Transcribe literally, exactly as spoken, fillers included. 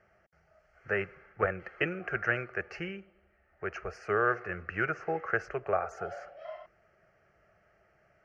They went in to drink the tea, which was served in beautiful crystal glasses.